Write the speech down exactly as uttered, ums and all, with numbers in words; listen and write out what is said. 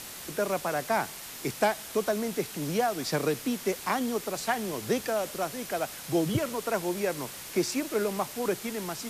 Terra para acá. Está totalmente estudiado y se repite año tras año, década tras década, gobierno tras gobierno, que siempre los más pobres tienen más